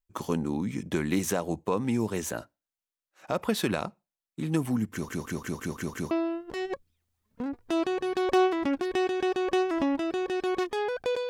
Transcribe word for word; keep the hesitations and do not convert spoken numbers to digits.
grenouilles, de lézards aux pommes et aux raisins. Après cela, il ne voulut plus rien.